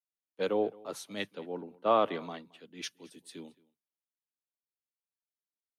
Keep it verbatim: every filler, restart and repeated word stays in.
però as metta voluntariamaing a disposiziun.